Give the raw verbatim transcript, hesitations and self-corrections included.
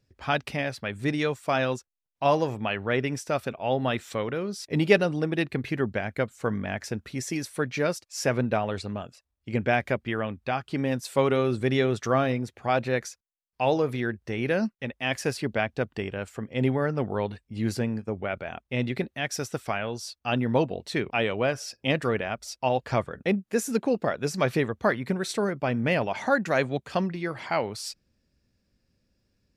podcasts, my video files, all of my writing stuff, and all my photos. And you get unlimited computer backup for Macs and P Cs for just seven dollars a month. You can back up your own documents, photos, videos, drawings, projects, all of your data, and access your backed up data from anywhere in the world using the web app. And you can access the files on your mobile too. iOS, Android apps, all covered. And this is the cool part. This is my favorite part. You can restore it by mail. A hard drive will come to your house